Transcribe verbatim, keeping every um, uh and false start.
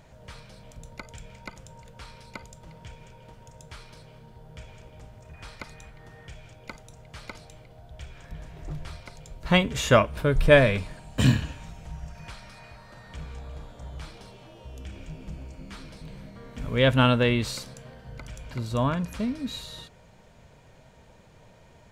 Paint shop, okay. We have none of these design things.